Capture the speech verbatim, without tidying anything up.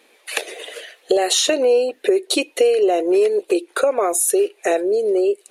La chenille peut quitter la mine et commencer à miner